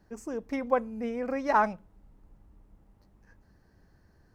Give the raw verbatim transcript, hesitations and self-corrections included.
หนังสือพิมพ์วันนี้หรือยัง